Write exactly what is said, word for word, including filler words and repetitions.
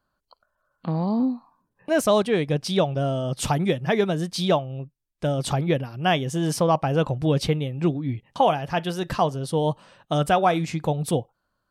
哦，那时候就有一个基隆的船员，他原本是基隆的船员啦，那也是受到白色恐怖的牵连入狱，后来他就是靠着说呃在外狱区工作，